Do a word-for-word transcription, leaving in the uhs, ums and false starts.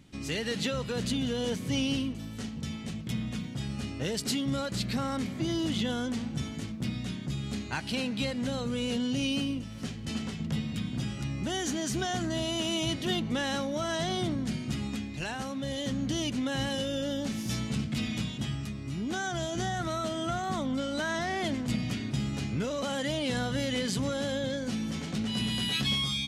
Say the joker to the thief, there's too much confusion, I can't get no relief. Businessmen, they drink my wine, plowmen dig my earth. None of them along the line know what any of it is worth.